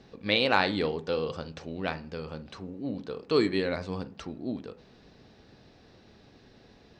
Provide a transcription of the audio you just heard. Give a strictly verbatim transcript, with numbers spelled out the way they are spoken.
没来由的、很突然的、很突兀的，对于别人来说很突兀的。